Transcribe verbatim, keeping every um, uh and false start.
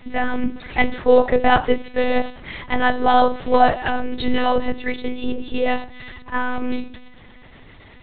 Um, and talk about this verse, and I love what um, Janelle has written in here. Um,